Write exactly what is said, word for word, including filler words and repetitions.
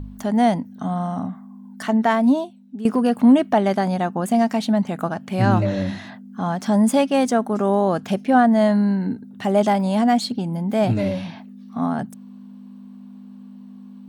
저는 어, 간단히 미국의 국립발레단이라고 생각하시면 될 것 같아요. 네. 어, 전 세계적으로 대표하는 발레단이 하나씩 있는데 네. 어,